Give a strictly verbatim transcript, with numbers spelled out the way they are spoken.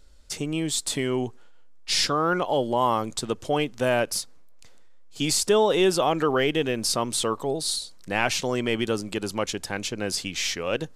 continues to churn along to the point that he still is underrated in some circles. Nationally, maybe doesn't get as much attention as he should.